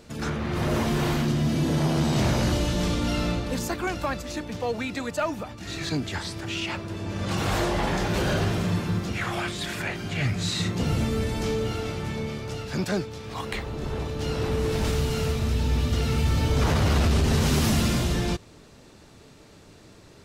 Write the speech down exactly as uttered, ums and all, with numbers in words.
If Sakharine finds the ship before we do, it's over. This isn't just a ship. He wants vengeance. Tintin, look.